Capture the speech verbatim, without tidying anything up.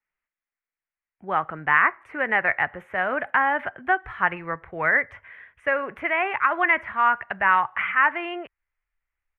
Welcome back to another episode of the Potty Report. So today I want to talk about having